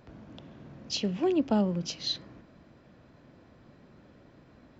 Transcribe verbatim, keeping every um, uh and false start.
чего не получишь